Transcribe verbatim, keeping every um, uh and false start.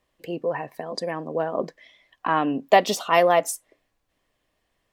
people have felt around the world. Um, that just highlights